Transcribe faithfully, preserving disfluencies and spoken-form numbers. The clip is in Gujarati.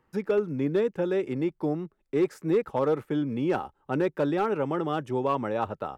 મ્યુઝિકલ નિનય થલે ઇનિક્કુમ એક સ્નેક હોરર ફિલ્મ નિયા અને કલ્યાણ રમણમાં જોવા મળ્યા હતા.